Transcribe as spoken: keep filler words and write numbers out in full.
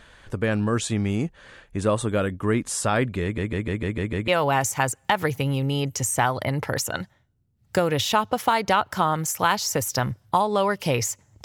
the band Mercy Me. He's also got a great side gig. E O S has everything you need to sell in person. Go to shopify.com slash system, all lowercase,